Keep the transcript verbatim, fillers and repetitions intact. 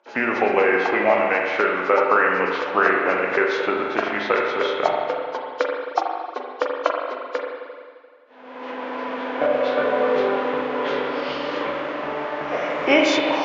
beautiful ways. We want to make sure that that brain looks great when it gets to the tissue site system. Is